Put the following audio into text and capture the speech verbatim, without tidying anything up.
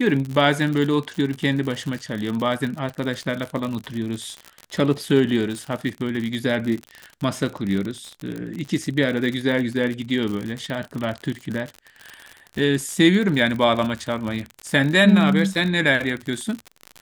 Diyorum bazen böyle oturuyorum kendi başıma çalıyorum. Bazen arkadaşlarla falan oturuyoruz. Çalıp söylüyoruz. Hafif böyle bir güzel bir masa kuruyoruz. Ee, İkisi bir arada güzel güzel gidiyor böyle. Şarkılar, türküler. Ee, seviyorum yani bağlama çalmayı. Senden ne haber? Hmm. Sen neler yapıyorsun?